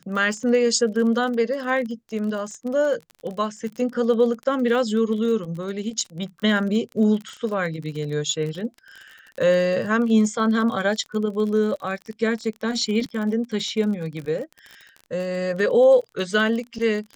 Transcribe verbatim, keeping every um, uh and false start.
Mersin'de yaşadığımdan beri her gittiğimde aslında o bahsettiğin kalabalıktan biraz yoruluyorum. Böyle hiç bitmeyen bir uğultusu var gibi geliyor şehrin. Eee, hem insan hem araç kalabalığı artık gerçekten şehir kendini taşıyamıyor gibi. Eee, ve o özellikle